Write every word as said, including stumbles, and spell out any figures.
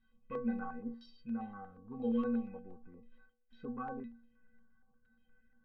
pagnanais na gumawa ng mabuti. Subalit